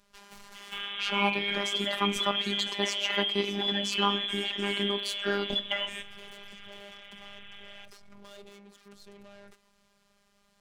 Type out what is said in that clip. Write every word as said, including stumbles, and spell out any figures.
Schade, dass die Transrapid-Teststrecke in Emsland nicht mehr genutzt wird.